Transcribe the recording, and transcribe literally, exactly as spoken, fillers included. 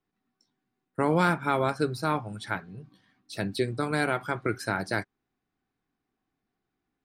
เพราะว่าภาวะซึมเศร้าของฉัน ฉันจึงต้องได้รับคำปรึกษาจาก